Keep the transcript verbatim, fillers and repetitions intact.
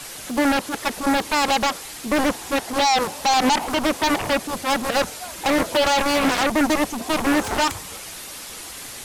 بمشيئة المطالبة بالاستقلال فمرحبا بكم خوتي في هذا العرس الكروي ونعاودو نديرو تذكير بالنسبة